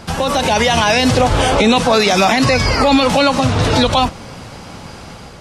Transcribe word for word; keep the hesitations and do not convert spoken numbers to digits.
Cosas que habían adentro y no podían. La gente, como, con lo, lo, con